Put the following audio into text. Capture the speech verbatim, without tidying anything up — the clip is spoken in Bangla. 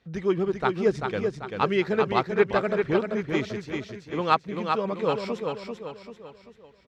দিকে ওইভাবে তাকিয়ে আছেন কেন? আমি এখানে বাকিদের টাকাটা ফেরত নিতে এসেছি এবং আপনি কিন্তু আমাকে অস্বস্তি